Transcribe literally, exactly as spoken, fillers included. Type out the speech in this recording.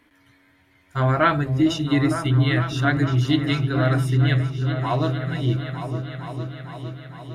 Тавара мӗнле ҫитерессене, ҫакӑн ҫит тен кӑларассене палӑртнӑ-и?